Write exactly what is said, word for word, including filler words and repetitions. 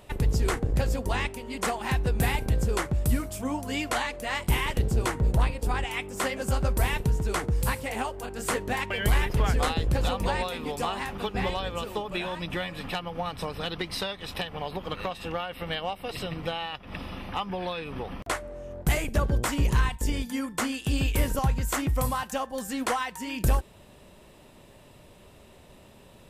Cause you're whack and you don't have the magnitude. You truly lack that attitude. Why you try to act the same as other rappers do? I can't help but to sit back and laugh at you. Cause you're whack and you don't have the magnitude. Couldn't believe it. I thought it'd be all my dreams and come at once. I had a big circus tent when I was looking across the road from our office, and uh, unbelievable. A double G I T U D E is all you see from my double Z Y D. Don't